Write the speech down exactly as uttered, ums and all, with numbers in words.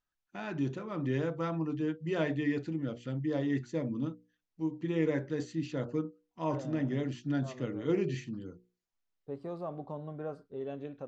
Ha diyor, tamam diyor, ya ben bunu diyor bir ay diyor yatırım yapsam, bir ay eğitsem bunu, bu Playwright'la C Sharp'ın He, altından girer üstünden çıkar diyor. anladım. Öyle düşünüyor. Peki o zaman bu konunun biraz eğlenceli